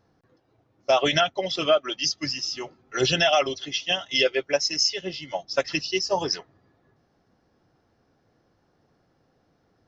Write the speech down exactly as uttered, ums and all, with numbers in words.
Par une inconcevable disposition, le général autrichien y avait placé six régiments, sacrifiés sans raison.